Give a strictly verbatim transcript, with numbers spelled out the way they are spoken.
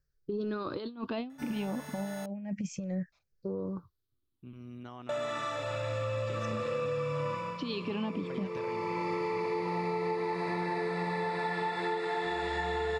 Y no, él no cae a un río o a una piscina. O... No, no, no, no. ¿Quieres que te ayude? Sí, que era una pista. Falla terrible.